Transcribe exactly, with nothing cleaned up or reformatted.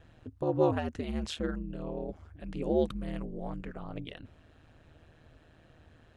Bobo had to answer no, and the old man wandered on again.